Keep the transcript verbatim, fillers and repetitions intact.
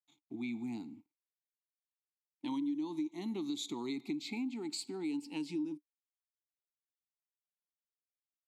we win. And when you know the end of the story, it can change your experience as you live